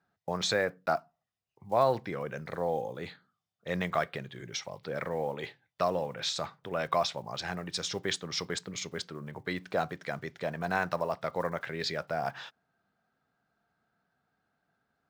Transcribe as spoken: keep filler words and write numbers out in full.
on se, että valtioiden rooli, ennen kaikkea nyt Yhdysvaltojen rooli taloudessa tulee kasvamaan. Sehän on itse asiassa supistunut, supistunut, supistunut niin kuin pitkään, pitkään, pitkään, niin mä näen tavallaan, että tämä koronakriisi ja tämä